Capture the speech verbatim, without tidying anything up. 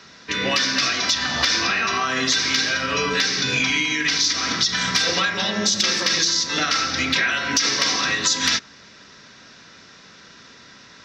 One night my eyes beheld an eerie sight, for my monster from his slab began to rise.